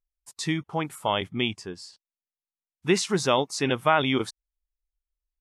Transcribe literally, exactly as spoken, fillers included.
two point five meters. This results in a value of